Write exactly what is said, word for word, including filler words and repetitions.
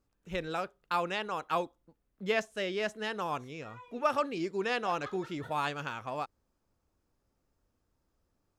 เห็นแล้วเอาแน่นอนเอา yes say yes แน่นอนงี้เหรอกูว่าเขาหนีกูแน่นอนอ่ะกูขี่ควายมาหาเขาอ่ะ